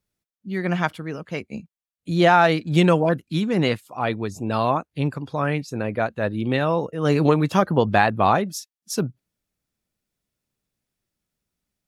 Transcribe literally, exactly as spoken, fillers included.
you're going to have to relocate me. Yeah, you know what? Even if I was not in compliance and I got that email, like when we talk about bad vibes, it's a